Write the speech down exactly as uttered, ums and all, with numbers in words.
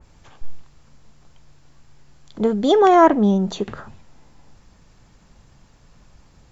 любимый арменчик